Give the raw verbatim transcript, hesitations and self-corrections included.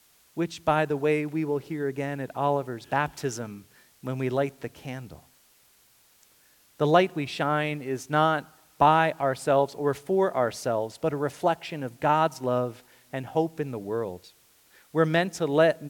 which, by the way, we will hear again at Oliver's baptism when we light the candle. The light we shine is not by ourselves or for ourselves, but a reflection of God's love and hope in the world. We're meant to let